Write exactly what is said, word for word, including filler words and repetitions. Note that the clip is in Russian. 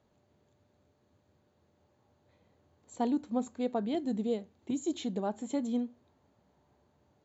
салют в москве победы две тысячи двадцать один